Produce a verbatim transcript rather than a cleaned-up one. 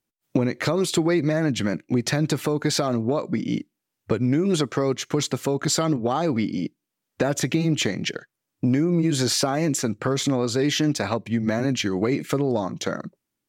When it comes to weight management, we tend to focus on what we eat, but Noom's approach puts the focus on why we eat. That's a game changer. Noom uses science and personalization to help you manage your weight for the long term.